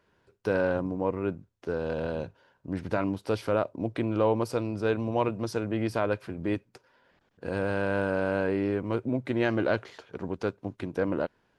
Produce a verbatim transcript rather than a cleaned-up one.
آه، ممرض آه، مش بتاع المستشفى، لا ممكن لو مثلا زي الممرض مثلا اللي بيجي يساعدك في البيت. آه، ي- ممكن يعمل اكل، الروبوتات ممكن تعمل اكل.